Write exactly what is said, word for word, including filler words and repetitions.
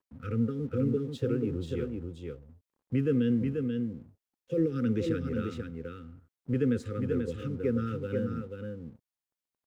아름다운 공동체를 이루지요. 믿음은 믿음은 홀로 하는 것이 아니라, 것이 아니라 믿음의 사람들과 함께 나아가는, 나아가는